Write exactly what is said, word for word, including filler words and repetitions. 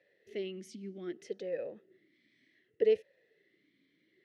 things you want to do. But if